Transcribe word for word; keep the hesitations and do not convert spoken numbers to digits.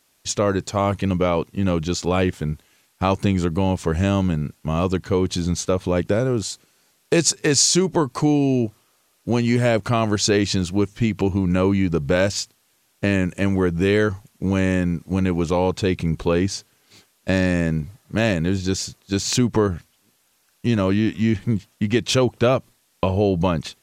started talking about, you know, just life and how things are going for him and my other coaches and stuff like that. It was, it's, it's super cool when you have conversations with people who know you the best and, and were there when, when it was all taking place. And man, it was just, just super, you know, you, you, you get choked up a whole bunch